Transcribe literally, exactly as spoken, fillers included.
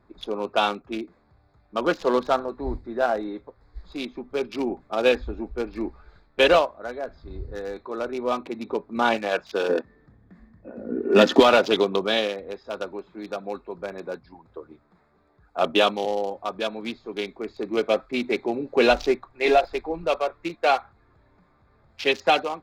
sono tanti, ma questo lo sanno tutti, dai, sì, su per giù, adesso su per giù, però ragazzi, eh, con l'arrivo anche di Cop Miners, eh, la squadra secondo me è stata costruita molto bene da Giuntoli. Abbiamo, abbiamo visto che in queste due partite, comunque la sec- nella seconda partita c'è stato anche